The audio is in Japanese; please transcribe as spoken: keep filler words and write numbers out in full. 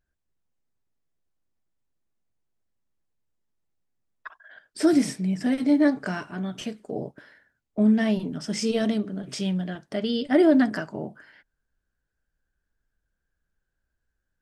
そうですね。それでなんか、あの、結構、オンラインの、そう、シーアールエム のチームだったり、あるいはなんかこう、